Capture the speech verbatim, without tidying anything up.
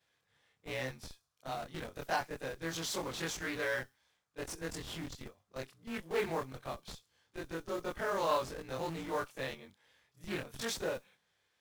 And, uh, you know, the fact that the, there's just so much history there, that's that's a huge deal. Like, way more than the Cubs. The, the, the, the parallels and the whole New York thing, and, you know, just the,